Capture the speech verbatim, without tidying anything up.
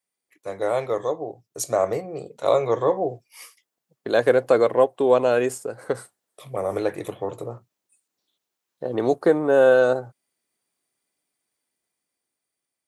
تعالى نجربه، اسمع مني، تعالى نجربه. في الاخر انت جربته وانا لسه. طب ما انا اعمل لك ايه في الحوار ده بقى؟ يعني ممكن آه،